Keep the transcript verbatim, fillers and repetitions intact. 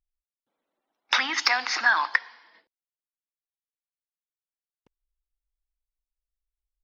Please don't smoke.